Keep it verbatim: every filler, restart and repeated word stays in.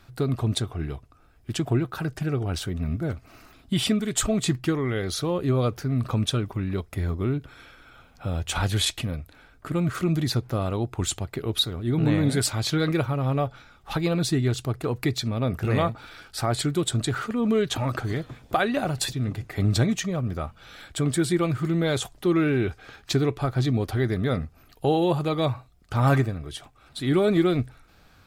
어떤 검찰 권력, 일종의 권력 카르텔이라고 할 수 있는데 이 힘들이 총 집결을 해서 이와 같은 검찰 권력 개혁을 좌절시키는 그런 흐름들이 있었다라고 볼 수밖에 없어요. 이건 물론 네. 이제 사실관계를 하나하나 확인하면서 얘기할 수밖에 없겠지만은 그러나 네. 사실도 전체 흐름을 정확하게 빨리 알아차리는 게 굉장히 중요합니다. 정치에서 이런 흐름의 속도를 제대로 파악하지 못하게 되면 어어 하다가 당하게 되는 거죠. 그래서 이런 이런